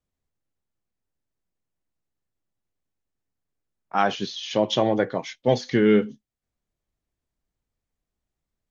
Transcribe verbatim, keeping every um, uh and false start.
Ah, je suis entièrement d'accord. Je pense que